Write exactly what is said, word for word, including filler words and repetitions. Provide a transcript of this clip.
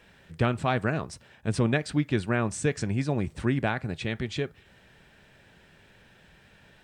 done five rounds. And so next week is round six, and he's only three back in the championship.